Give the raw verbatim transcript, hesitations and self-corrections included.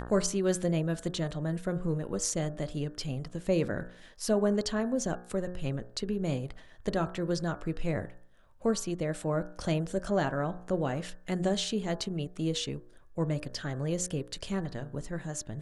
Horsey was the name of the gentleman from whom it was said that he obtained the favor, so when the time was up for the payment to be made, the doctor was not prepared. Horsey, therefore, claimed the collateral, the wife, and thus she had to meet the issue, or make a timely escape to Canada with her husband.